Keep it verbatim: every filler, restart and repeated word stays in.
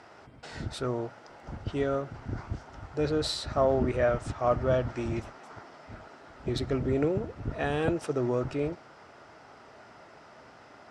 So here, this is how we have hardwired the Musicalbeano, and for the working,